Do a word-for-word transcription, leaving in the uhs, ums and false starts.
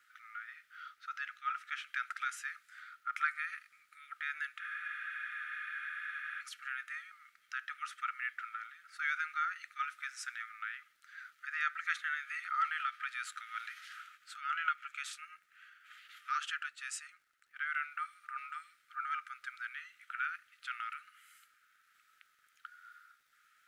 So దీని qualification tenth క్లాసే. అట్లాగే ఇంకొకటి ఏంటంటే స్పీడ్ అనేది థర్టీ వర్డ్స్ పర్ మినిట్ ఉండాలి. సో ఈ విధంగా ఈ క్వాలిఫికేషన్స్ అనేవి ఉన్నాయి. అది అప్లికేషన్ అనేది ఆన్లైన్లో అప్లై చేసుకోవాలి. So online application last date వచ్చేసి ఇరవై రెండు రెండు రెండు వేల పంతొమ్మిది అని ఇక్కడ ఇచ్చున్నారు.